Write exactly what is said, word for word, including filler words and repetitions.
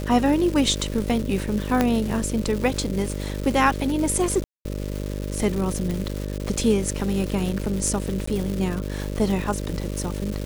I have only wished to prevent you from hurrying us into wretchedness without any necessity, said Rosamond, the tears coming again from the softened feeling now that her husband had softened.